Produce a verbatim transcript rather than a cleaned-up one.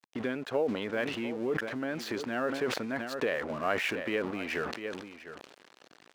He then told me that he would commence his narrative the next day when I should be at leisure.